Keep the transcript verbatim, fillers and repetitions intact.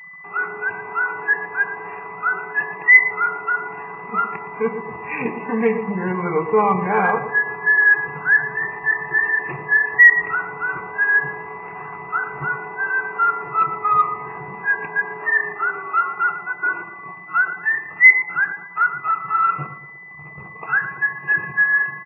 You're making your own little song now.